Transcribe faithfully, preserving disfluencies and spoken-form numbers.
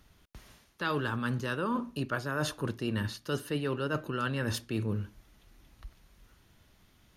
Taula, menjador i pesades cortines, tot feia olor de colònia d'espígol.